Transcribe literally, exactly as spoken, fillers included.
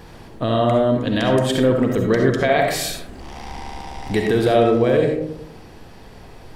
Um, and now we're just going to open up the regular packs, get those out of the way.